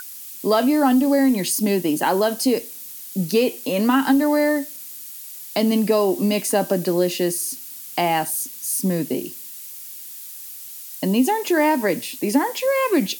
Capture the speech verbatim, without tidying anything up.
Love your underwear and your smoothies. I love to get in my underwear and then go mix up a delicious ass smoothie. And these aren't your average. These aren't your average